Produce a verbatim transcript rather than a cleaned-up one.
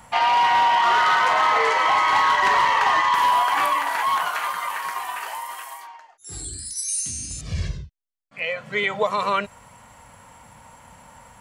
Everyone